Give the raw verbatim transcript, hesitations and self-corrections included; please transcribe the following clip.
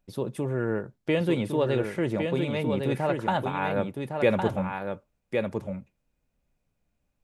做就是别人对你做这个事情，会因为你对他的看法变得不同，变得不同。